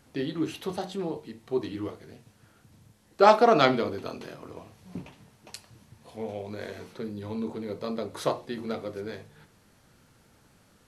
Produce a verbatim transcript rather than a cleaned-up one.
でいる人たちも一方でいるわけね。だから涙が出たんだよ俺は。こうね、本当に日本の国がだんだん腐っていく中でね、